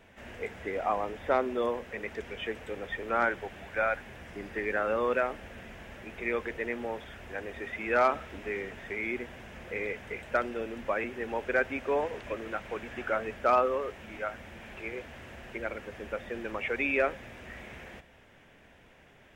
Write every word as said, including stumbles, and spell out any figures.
este, avanzando en este proyecto nacional, popular, integradora, y creo que tenemos la necesidad de seguir eh, estando en un país democrático con unas políticas de Estado y a, que tenga representación de mayoría.